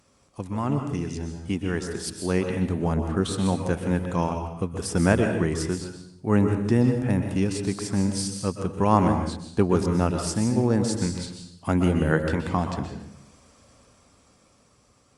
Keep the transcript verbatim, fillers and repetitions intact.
of monotheism either as displayed in the one personal definite God of the Semitic races, or in the dim pantheistic sense of the Brahmins, there was not a single instance on the American continent.